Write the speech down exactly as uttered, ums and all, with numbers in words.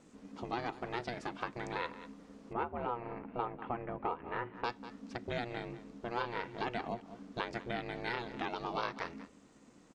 ผมว่ากับคุณน่าจะอีกสักพักนึงแหละว่าคุณลองลองทนดูก่อนนะสักสักเดือนหนึ่งเป็นว่าไงแล้วเดี๋ยวหลังจากเดือนหนึ่งนะเดี๋ยวเรามาว่ากัน